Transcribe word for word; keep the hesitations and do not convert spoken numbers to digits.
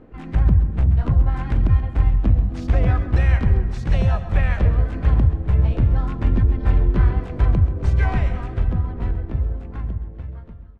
Stay up there, stay up there.